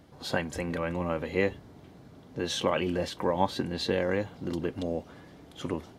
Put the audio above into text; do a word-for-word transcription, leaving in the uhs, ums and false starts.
Same thing going on over here. There's slightly less grass in this area, a little bit more sort of